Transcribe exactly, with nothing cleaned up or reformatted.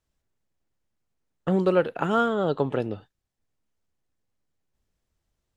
Es un dólar. Ah, comprendo.